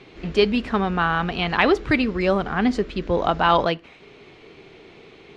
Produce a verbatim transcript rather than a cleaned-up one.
I did become a mom, and I was pretty real and honest with people about like